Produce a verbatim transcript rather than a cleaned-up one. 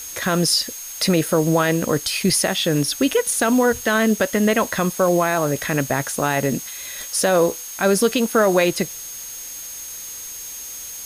comes to me for one or two sessions, we get some work done, but then they don't come for a while and they kind of backslide. And so I was looking for a way to